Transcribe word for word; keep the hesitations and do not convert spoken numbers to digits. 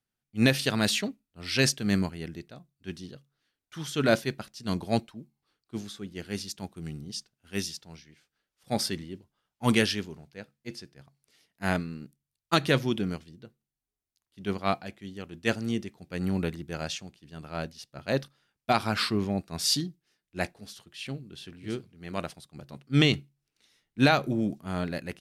une affirmation, un geste mémoriel d'État, de dire tout cela fait partie d'un grand tout, que vous soyez résistant communiste, résistant juif, français libre, engagé volontaire, et cetera. Euh, un caveau demeure vide, qui devra accueillir le dernier des compagnons de la libération qui viendra à disparaître, parachevant ainsi la construction de ce lieu de mémoire de la France combattante. Mais là où euh, la, la